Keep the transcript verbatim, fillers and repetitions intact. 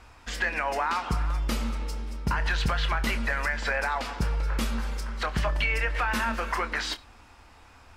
In a while, I just brush my teeth and rinse it out. So fuck it if I have a crooked